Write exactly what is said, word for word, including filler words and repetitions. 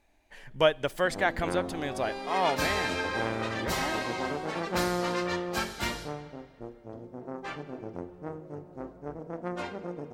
But the first guy comes up to me and is like, oh, man.